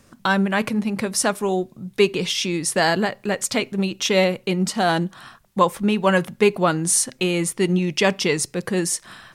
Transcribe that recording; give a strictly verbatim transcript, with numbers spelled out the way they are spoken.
I mean, I can think of several big issues there. Let, let's take them each year in turn. Well, for me, one of the big ones is the new judges, because